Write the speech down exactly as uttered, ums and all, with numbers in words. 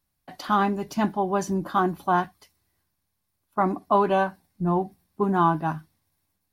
At that time the temple was in conflict from Oda Nobunaga.